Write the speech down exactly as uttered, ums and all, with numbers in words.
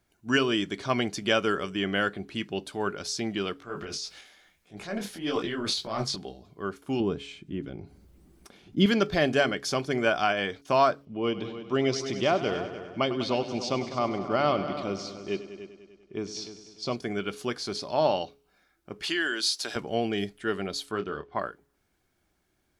really the coming together of the American people toward a singular purpose can kind of feel irresponsible or foolish even. Even the pandemic, something that I thought would bring us together, might result in some common ground because it is something that afflicts us all, appears to have only driven us further apart.